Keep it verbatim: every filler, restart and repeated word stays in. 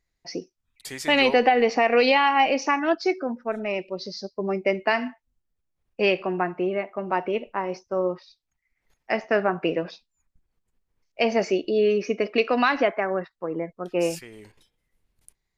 así. Sí, sí, Bueno, y yo. total, desarrolla esa noche conforme, pues eso, como intentan eh, combatir, combatir a estos, a estos vampiros. Es así, y si te explico más ya te hago spoiler, porque Sí.